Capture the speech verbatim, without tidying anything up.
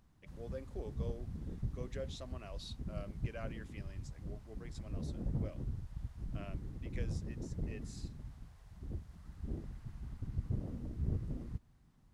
Like, well, then cool, go go judge someone else. Um, get out of your feelings. Like, we'll, we'll bring someone else in. We will, um, because it's it's.